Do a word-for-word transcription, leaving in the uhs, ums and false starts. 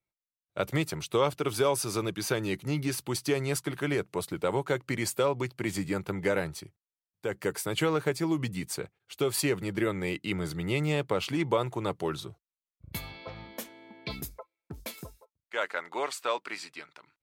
Отметим, что автор взялся за написание книги спустя несколько лет после того, как перестал быть президентом Гаранти, так как сначала хотел убедиться, что все внедренные им изменения пошли банку на пользу. Как Ангор стал президентом?